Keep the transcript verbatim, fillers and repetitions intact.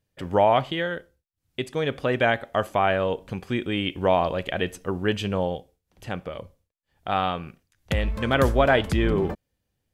raw here, it's going to play back our file completely raw, like at its original tempo. Um, and no matter what I do,